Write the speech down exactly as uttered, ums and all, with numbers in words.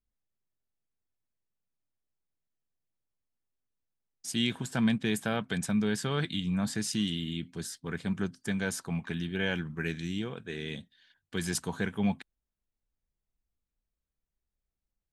Sí, justamente estaba pensando eso y no sé si, pues, por ejemplo, tú tengas como que libre albedrío de, pues, de escoger como